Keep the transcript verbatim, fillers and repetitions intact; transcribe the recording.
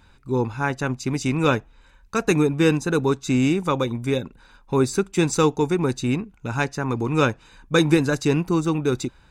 gồm hai trăm chín mươi chín người. Các tình nguyện viên sẽ được bố trí vào bệnh viện hồi sức chuyên sâu covid mười chín là hai trăm mười bốn người, bệnh viện dã chiến thu dung điều trị